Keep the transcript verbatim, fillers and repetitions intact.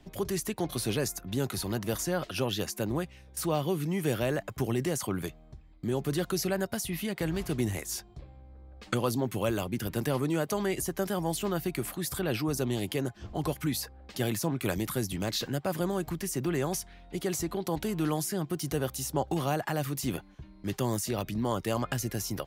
protesté contre ce geste, bien que son adversaire, Georgia Stanway, soit revenu vers elle pour l'aider à se relever. Mais on peut dire que cela n'a pas suffi à calmer Tobin Hayes. Heureusement pour elle, l'arbitre est intervenu à temps, mais cette intervention n'a fait que frustrer la joueuse américaine encore plus, car il semble que la maîtresse du match n'a pas vraiment écouté ses doléances et qu'elle s'est contentée de lancer un petit avertissement oral à la fautive, mettant ainsi rapidement un terme à cet incident.